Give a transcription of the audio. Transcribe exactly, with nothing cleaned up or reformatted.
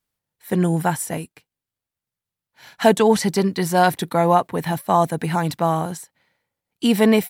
for Nulva's sake. Her daughter didn't deserve to grow up with her father behind bars. Even if